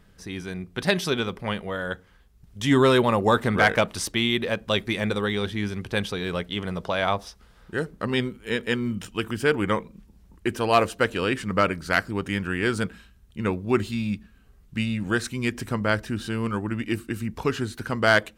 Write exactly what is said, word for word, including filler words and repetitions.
season, potentially to the point where do you really want to work him right. back up to speed at like the end of the regular season, potentially like even in the playoffs? Yeah, I mean, and, and like we said, we don't. It's a lot of speculation about exactly what the injury is, and you know, would he be risking it to come back too soon, or would he be, if if he pushes to come back